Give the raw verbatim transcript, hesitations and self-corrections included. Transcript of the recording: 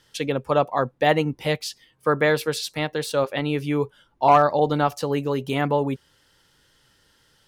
actually going to put up our betting picks for Bears versus Panthers. So if any of you are old enough to legally gamble, we